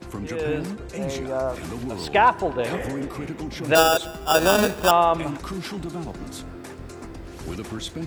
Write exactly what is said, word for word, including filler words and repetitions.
From Japan, Asia, a, uh, and the world, scaffolding covering critical choices that um, and crucial developments with a perspective.